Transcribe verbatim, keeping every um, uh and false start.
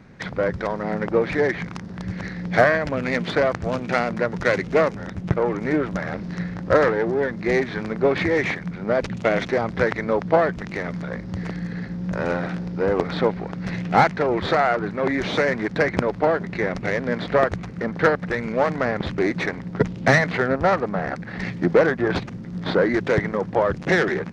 expect on our negotiation. Harriman himself, one-time Democratic governor, told a newsman earlier, we're engaged in negotiations. In that capacity, I'm taking no part in the campaign. Uh, there was so forth. I told Si, there's no use saying you're taking no part in the campaign, then start interpreting one man's speech and answering another man. You better just say you're taking no part, period.